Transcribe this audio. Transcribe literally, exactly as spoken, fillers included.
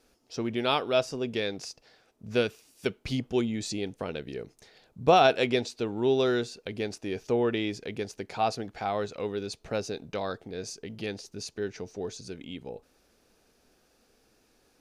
So we do not wrestle against the the people you see in front of you, but against the rulers, against the authorities, against the cosmic powers over this present darkness, against the spiritual forces of evil.